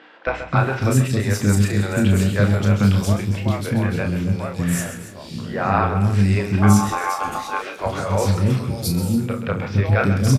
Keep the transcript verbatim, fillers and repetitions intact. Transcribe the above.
Das alles, was ich dir jetzt erzähle, natürlich einfach das Positive in den letzten Jahren, Jahren, Jahren auch herausgefunden. Da, da passiert ganz